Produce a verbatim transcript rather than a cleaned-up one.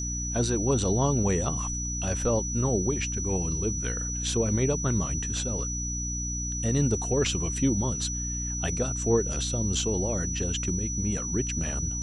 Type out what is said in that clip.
As it was a long way off, I felt no wish to go and live there, so I made up my mind to sell it. And in the course of a few months, I got for it a sum so large as to make me a rich man